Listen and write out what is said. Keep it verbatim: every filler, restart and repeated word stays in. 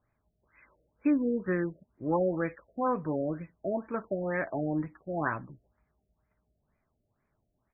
He uses Warwick Harburg amplifier and cabs.